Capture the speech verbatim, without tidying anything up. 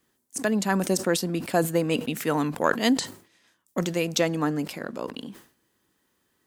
spending time with this person because they make me feel important, or do they genuinely care about me?